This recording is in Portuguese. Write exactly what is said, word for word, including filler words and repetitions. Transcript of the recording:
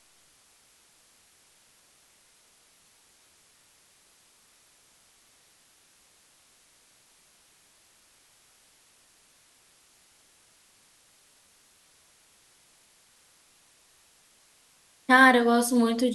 Cara, eu gosto muito